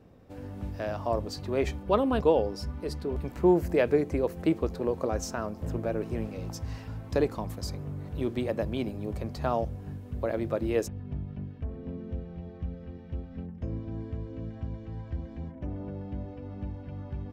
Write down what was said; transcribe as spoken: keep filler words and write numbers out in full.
a horrible situation. One of my goals is to improve the ability of people to localize sound through better hearing aids. Teleconferencing. You'll be at that meeting, you can tell where everybody is.